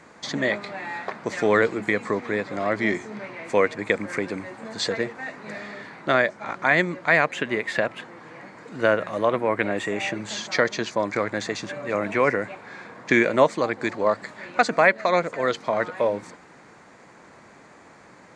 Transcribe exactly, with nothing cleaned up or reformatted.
to make before it would be appropriate, in our view, for it to be given freedom of the city. Now, I'm, I absolutely accept that a lot of organisations, churches, voluntary organisations, the Orange Order, do an awful lot of good work as a byproduct or as part of